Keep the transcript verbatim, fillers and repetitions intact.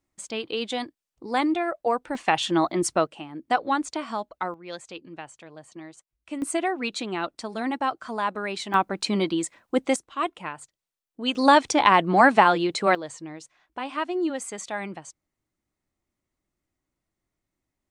estate agent, lender, or professional in Spokane that wants to help our real estate investor listeners, consider reaching out to learn about collaboration opportunities with this podcast. We'd love to add more value to our listeners by having you assist our investors.